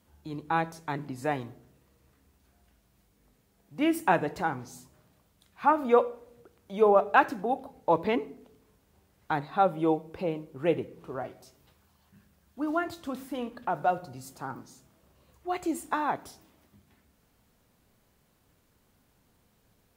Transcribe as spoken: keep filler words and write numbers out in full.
in art and design. These are the terms. Have your, your art book open and have your pen ready to write. We want to think about these terms. What is art?